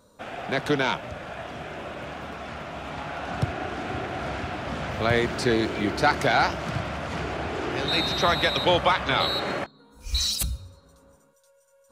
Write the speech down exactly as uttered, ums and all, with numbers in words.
Nekuna. Played to Yutaka. He'll need to try and get the ball back now.